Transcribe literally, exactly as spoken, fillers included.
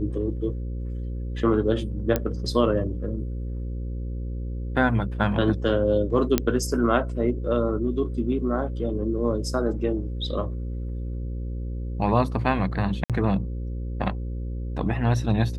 انت قلته، عشان ما تبقاش بيحصل خسارة يعني، فاهم. فاهمك فاهمك. فانت برضو الباريستا اللي معاك هيبقى له دور كبير معاك، يعني ان هو يساعدك جامد بصراحة. والله يا اسطى فاهمك، انا عشان كده. طب احنا مثلا يا اسطى